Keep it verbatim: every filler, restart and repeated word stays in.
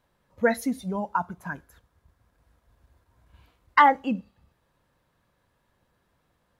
presses your appetite. And it